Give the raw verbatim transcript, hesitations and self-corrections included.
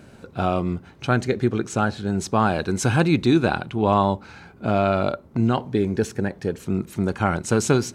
um, trying to get people excited and inspired. And so how do you do that while uh, not being disconnected from, from the current? So, so